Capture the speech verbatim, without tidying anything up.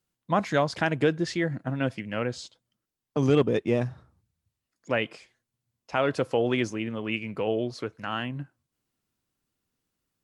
Montreal's kind of good this year. I don't know if you've noticed. A little bit, yeah. Like, Tyler Toffoli is leading the league in goals with nine.